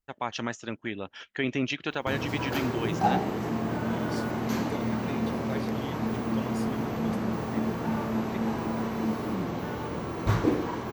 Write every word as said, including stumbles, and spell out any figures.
A parte é mais tranquila. Porque eu entendi que o teu trabalho é dividido em dois, né? Isso. Então, depende. A parte de, de automação é muito mais tranquila.